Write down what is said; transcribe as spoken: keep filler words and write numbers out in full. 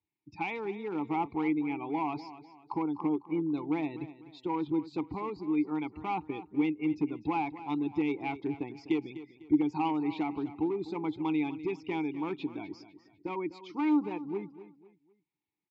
entire year of operating at a loss, quote-unquote, in the red, stores would supposedly earn a profit, went into the black on the day after Thanksgiving, because holiday shoppers blew so much money on discounted merchandise. Though it's true that we...